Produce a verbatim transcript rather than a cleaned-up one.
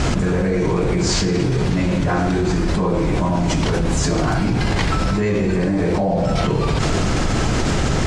delle regole che segue nei grandi settori economici tradizionali, deve tenere conto